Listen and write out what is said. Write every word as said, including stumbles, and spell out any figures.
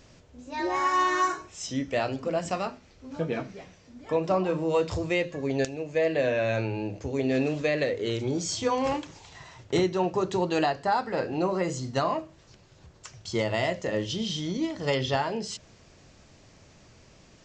Bien. Super. Nicolas, ça va? Très bien. Content de vous retrouver pour une nouvelle, euh, pour une nouvelle émission. Et donc autour de la table, nos résidents, Pierrette, Gigi, Réjeanne.